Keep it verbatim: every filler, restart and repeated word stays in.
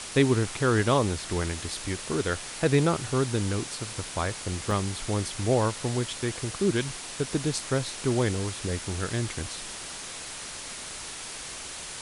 They would have carried on this duenna dispute further, had they not heard the notes of the fife and drums once more, from which they concluded that the distressed duenna was making her entrance.